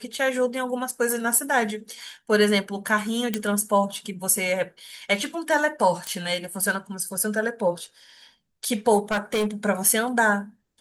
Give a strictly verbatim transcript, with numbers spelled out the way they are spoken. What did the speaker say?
que te ajuda em algumas coisas na cidade. Por exemplo, o carrinho de transporte que você. É, é tipo um teleporte, né? Ele funciona como se fosse um teleporte, que poupa tempo para você andar.